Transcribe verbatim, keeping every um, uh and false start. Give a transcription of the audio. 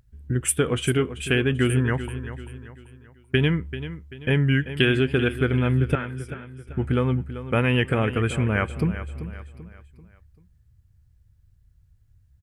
Lükste aşırı şeyde gözüm yok. Benim benim en büyük gelecek hedeflerimden bir tanesi. Bu planı ben en yakın arkadaşımla yaptım.